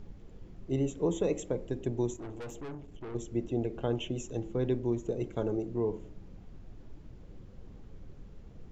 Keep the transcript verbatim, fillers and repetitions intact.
It is also expected to boost investment flows between the countries and further boost their economic growth.